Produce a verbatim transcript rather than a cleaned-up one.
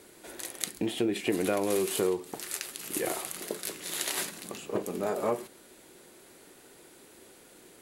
instantly stream and download. So yeah, let's open that up.